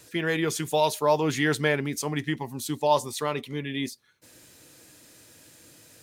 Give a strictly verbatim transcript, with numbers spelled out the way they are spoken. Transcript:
Fien Radio Sioux Falls for all those years, man, to meet so many people from Sioux Falls and the surrounding communities.